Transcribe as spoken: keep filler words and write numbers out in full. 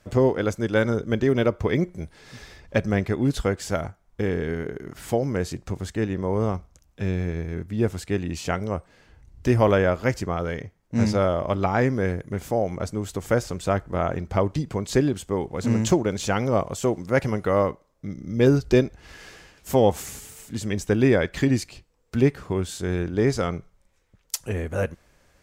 på, eller sådan et eller andet. Men det er jo netop pointen, at man kan udtrykke sig øh, formmæssigt på forskellige måder, øh, via forskellige genrer. Det holder jeg rigtig meget af. Mm. Altså at lege med, med form. Altså nu Stå fast, som sagt, var en parodi på en selvhjælpsbog, hvor mm. man tog den genre og så, hvad kan man gøre med den, for at f- ligesom installere et kritisk blik hos øh, læseren. Øh, hvad er det?